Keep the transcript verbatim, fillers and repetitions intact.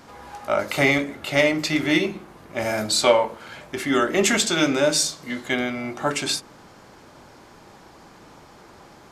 uh, K A M T V, and so if you are interested in this, you can purchase